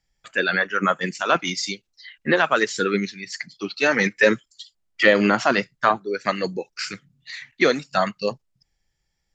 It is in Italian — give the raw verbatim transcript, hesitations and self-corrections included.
della mia giornata in sala pesi e nella palestra dove mi sono iscritto ultimamente c'è una saletta dove fanno box. Io ogni tanto